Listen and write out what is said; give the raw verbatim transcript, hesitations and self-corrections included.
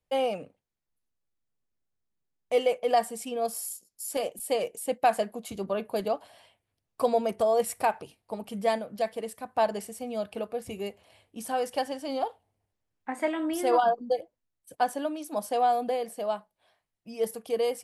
eh, el, el asesino s- se, se, se pasa el cuchillo por el cuello como método de escape, como que ya no, ya quiere escapar de ese señor que lo persigue. ¿Y sabes qué hace el señor? Hace lo Se mismo. va donde, hace lo mismo, se va donde él se va. Y esto quiere decir